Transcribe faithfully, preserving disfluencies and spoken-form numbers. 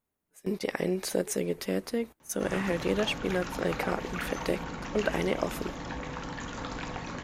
Sind die Einsätze getätigt, so erhält jeder Spieler zwei Karten verdeckt und eine offen.